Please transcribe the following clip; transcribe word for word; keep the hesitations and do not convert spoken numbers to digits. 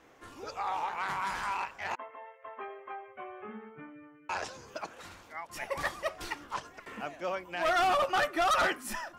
I'm going now. Where are all my guards?